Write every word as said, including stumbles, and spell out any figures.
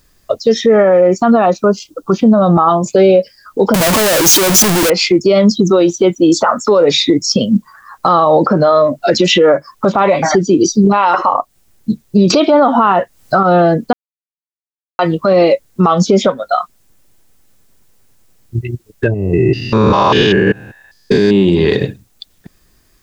就是相对来说是不是那么忙，所以我可能会有一些自己的时间去做一些自己想做的事情。呃，我可能呃就是会发展一些自己的兴趣爱好。你你这边的话，呃，那你会忙些什么呢？对，忙是